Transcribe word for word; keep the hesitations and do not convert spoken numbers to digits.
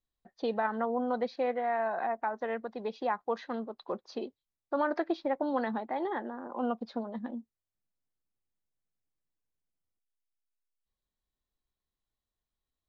যাচ্ছি বা আমরা অন্য দেশের কালচারের প্রতি বেশি আকর্ষণ বোধ করছি। তোমারও তো কি সেরকম মনে হয়, তাই না? না অন্য কিছু মনে হয়?